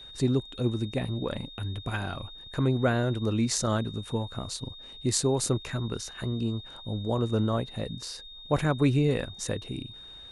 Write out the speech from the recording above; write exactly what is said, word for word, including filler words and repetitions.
as he looked over the gangway and bow. Coming round on the lee side of the forecastle, he saw some canvas hanging on one of the knight heads. "What have we here?" said he.